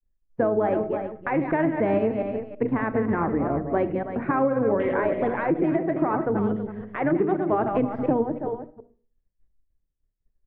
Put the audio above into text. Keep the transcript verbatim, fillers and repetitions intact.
So, like, I just gotta say, the cap is not real. Like, how are the Warriors? I, like, I say this across the league. I don't give a fuck. It's so...